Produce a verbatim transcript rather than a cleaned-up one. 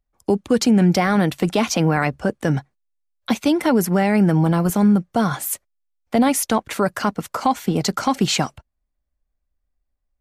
or putting them down and forgetting where I put them. I think I was wearing them when I was on the bus. Then I stopped for a cup of coffee at a coffee shop.